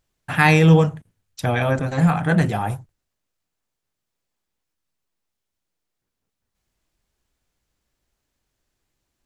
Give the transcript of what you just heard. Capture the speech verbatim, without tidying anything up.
Hay luôn. Trời ơi, tôi thấy họ rất là giỏi.